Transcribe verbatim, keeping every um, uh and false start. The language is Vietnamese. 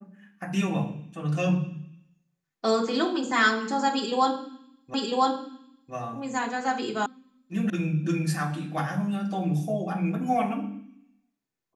hạt tiêu vào cho nó thơm. Ờ thì lúc mình xào mình cho gia vị luôn. Vâng. Vị luôn. Vâng. Mình xào cho gia vị vào. Nhưng đừng đừng xào kỹ quá không nhá, tôm nó khô ăn mất ngon lắm.